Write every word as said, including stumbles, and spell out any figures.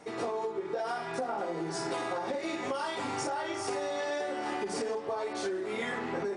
COVID baptized. I hate Mike Tyson, cause he'll bite your ear and then